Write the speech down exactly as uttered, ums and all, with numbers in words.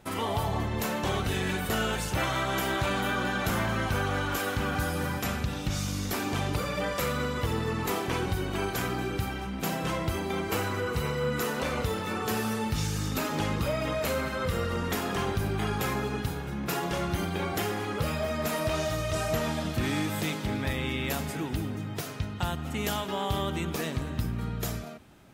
Och du försvann. Du fick mig att tro att jag var din vän.